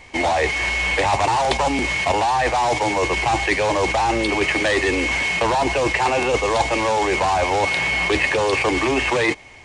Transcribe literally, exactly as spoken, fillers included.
White. We have an album, a live album of the Plastic Ono Band, which we made in Toronto, Canada, the Rock and Roll Revival, which goes from Blue Suede